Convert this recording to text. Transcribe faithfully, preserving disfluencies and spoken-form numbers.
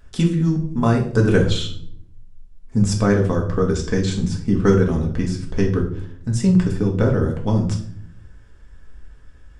give you my address." In spite of our protestations, he wrote it on a piece of paper and seemed to feel better at once.